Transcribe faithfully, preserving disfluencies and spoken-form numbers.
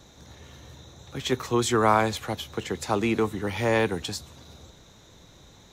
I want you to close your eyes, perhaps put your talit over your head, or just